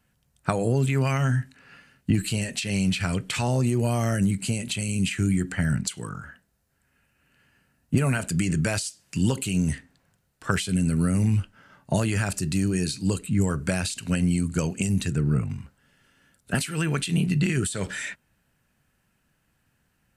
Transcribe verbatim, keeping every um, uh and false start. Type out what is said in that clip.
how old you are. You can't change how tall you are, and you can't change who your parents were. You don't have to be the best looking person in the room. All you have to do is look your best when you go into the room. That's really what you need to do. So